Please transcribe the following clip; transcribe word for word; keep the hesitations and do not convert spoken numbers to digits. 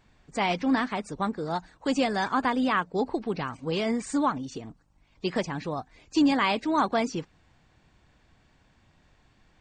在中南海紫光阁会见了澳大利亚国库部长维恩斯旺一行。李克强说，近年来中澳关系